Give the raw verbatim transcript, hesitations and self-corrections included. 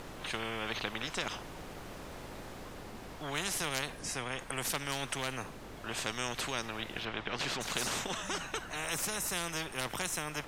qu'avec la militaire. Oui, c'est vrai, c'est vrai. Le fameux Antoine. Le fameux Antoine, oui, j'avais perdu son prénom. euh, ça, c'est un des... Après, c'est un des